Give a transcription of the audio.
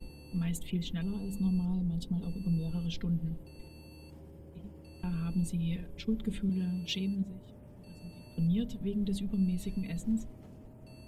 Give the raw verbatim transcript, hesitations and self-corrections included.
Meist viel schneller als normal, manchmal auch über mehrere Stunden. Da haben sie Schuldgefühle, schämen sich oder sind deprimiert wegen des übermäßigen Essens.